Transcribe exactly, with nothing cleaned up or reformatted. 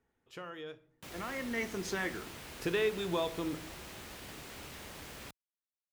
Acharya. And I am Nathan Sager. Today we welcome